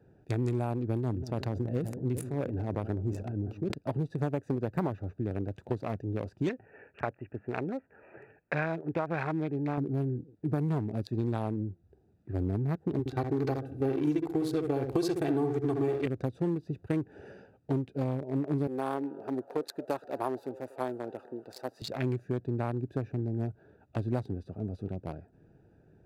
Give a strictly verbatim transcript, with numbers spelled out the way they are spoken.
Wir haben den Laden übernommen, zweitausendelf, und die Vorinhaberin hieß Almut Schmidt. Auch nicht zu verwechseln mit der Kammerschauspielerin, der großartigen hier aus Kiel. Schreibt sich ein bisschen anders. Äh, und dabei haben wir den Laden übernommen, als wir den Laden übernommen hatten und haben gedacht, jede große, größere Veränderung wird noch mehr Irritation mit sich bringen. Und, äh, und unseren Namen haben wir kurz gedacht, aber haben es dann verfallen, weil wir dachten, das hat sich eingeführt, den Laden gibt es ja schon länger, also lassen wir es doch einfach so dabei.